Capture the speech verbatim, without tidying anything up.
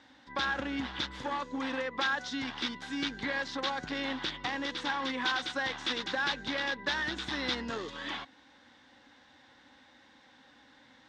Body, fuck with a bachi, kitty girls rocking. Anytime we have sex, that girl dancing.